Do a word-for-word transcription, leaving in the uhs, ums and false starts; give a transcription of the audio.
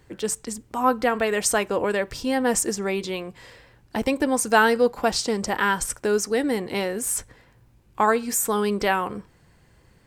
just is bogged down by their cycle or their P M S is raging, I think the most valuable question to ask those women is, are you slowing down?